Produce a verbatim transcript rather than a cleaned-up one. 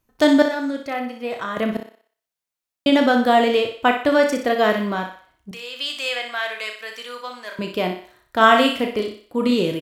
പത്തൊൻപതാം നൂറ്റാണ്ടിന്റെ ആരംഭത്തിൽ ദക്ഷിണ ബംഗാളിലെ പട്ടുവ ചിത്രകാരന്മാർ ദേവീദേവന്മാരുടെ പ്രതിരൂപം നിർമ്മിക്കാൻ കാളിഘട്ടിൽ കുടിയേറി.